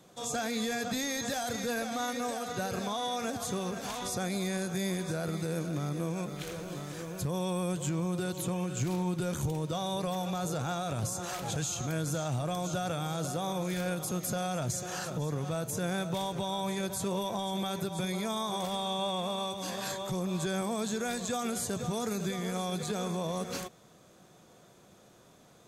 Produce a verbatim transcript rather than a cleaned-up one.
سیدی درد منو درمان تو، سیدی درد منو تو، جود تو جود خدا را مظهر است، چشم زهرا در اعضای تو تر است، قربت بابای تو آمد به یاد، کنج حجره جان سپردی یا جواد.